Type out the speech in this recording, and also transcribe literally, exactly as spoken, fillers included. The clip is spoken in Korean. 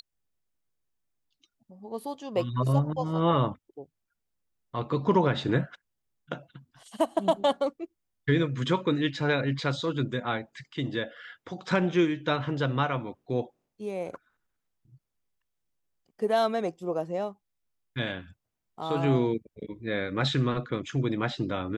그거 소주 맥주 섞어서 아, 먹고. 아, 거꾸로 가시네? 저희는 무조건 일 차, 일 차 소주인데, 아, 특히 이제 폭탄주 일단 한 잔 말아 먹고, 예. 그 다음에 맥주로 가세요? 예, 아, 소주, 예, 마실 만큼 충분히 마신 다음에,